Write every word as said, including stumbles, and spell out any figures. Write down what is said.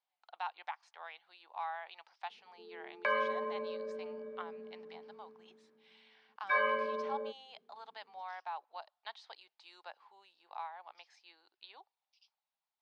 about your backstory and who you are. You know, professionally, you're a musician and you sing um, in the band The Mowglis. Um, but could you tell me a little bit more about what, not just what you do, but who you are and what makes you you?